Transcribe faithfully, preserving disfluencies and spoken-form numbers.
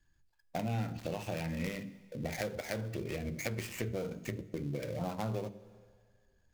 انا بصراحه يعني ايه، بحب بحب يعني ما بحبش الفكره فكره ال- انا عايز اروح